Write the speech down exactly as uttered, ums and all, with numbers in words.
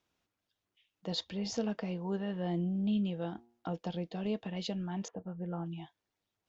Després de la caiguda de Nínive, el territori apareix en mans de Babilònia.